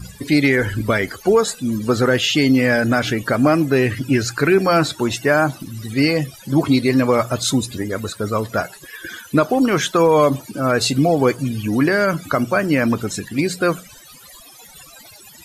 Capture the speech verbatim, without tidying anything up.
В эфире «Байкпост», возвращение нашей команды из Крыма спустя две, двухнедельного отсутствия, я бы сказал так. Напомню, что седьмого июля компания мотоциклистов